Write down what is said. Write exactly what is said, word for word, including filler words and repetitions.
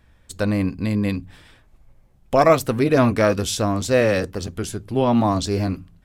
Niin, niin, niin parasta videon käytössä on se, että sä pystyt luomaan siihen